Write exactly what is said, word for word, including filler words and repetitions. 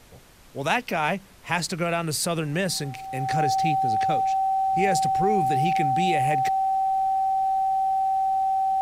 Well, that guy has to go down to Southern Miss and, and cut his teeth as a coach. He has to prove that he can be a head coach.